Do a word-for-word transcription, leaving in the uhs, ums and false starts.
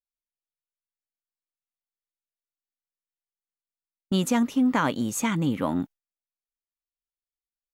你将听到以下内容。